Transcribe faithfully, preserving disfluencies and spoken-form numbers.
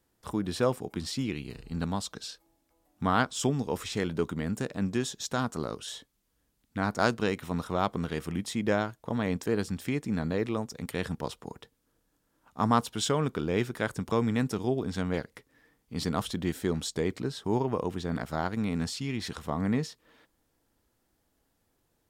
groeide zelf op in Syrië, in Damascus, maar zonder officiële documenten en dus stateloos. Na het uitbreken van de gewapende revolutie daar kwam hij in tweeduizend veertien naar Nederland en kreeg een paspoort. Ahmad's persoonlijke leven krijgt een prominente rol in zijn werk. In zijn afstudeerfilm Stateless horen we over zijn ervaringen in een Syrische gevangenis